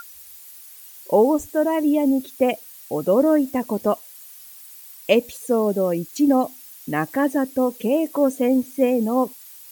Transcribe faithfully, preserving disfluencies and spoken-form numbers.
オーストラリアに来て驚いたこと。エピソードいちの中里恵子先生の